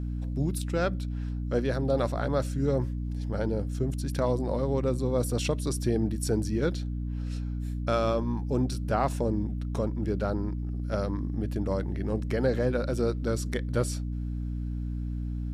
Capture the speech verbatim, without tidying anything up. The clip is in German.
gebootstrapped, weil wir haben dann auf einmal für, ich meine, fünfzigtausend Euro oder sowas das Shopsystem lizenziert. Ähm, und davon konnten wir dann ähm, mit den Leuten gehen. Und generell, also das, das